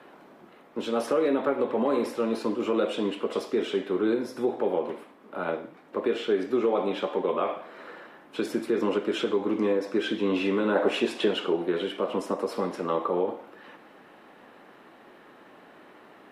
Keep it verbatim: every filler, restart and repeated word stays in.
Znaczy, nastroje na pewno po mojej stronie są dużo lepsze niż podczas pierwszej tury z dwóch powodów. Po pierwsze, jest dużo ładniejsza pogoda. Wszyscy twierdzą, że pierwszego grudnia jest pierwszy dzień zimy, no jakoś jest ciężko uwierzyć, patrząc na to słońce naokoło.